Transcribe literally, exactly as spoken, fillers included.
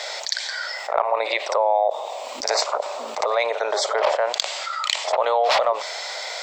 And I'm going to give the, this, the link in the description. So when you open up